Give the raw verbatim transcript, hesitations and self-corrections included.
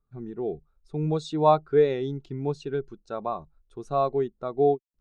혐의로 송모 씨와 그의 애인 김모 씨를 붙잡아 조사하고 있다고